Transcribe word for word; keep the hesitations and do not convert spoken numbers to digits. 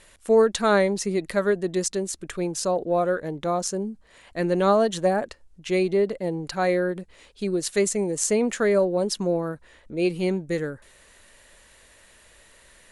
Four times he had covered the distance between Saltwater and Dawson, and the knowledge that, jaded and tired, he was facing the same trail once more made him bitter.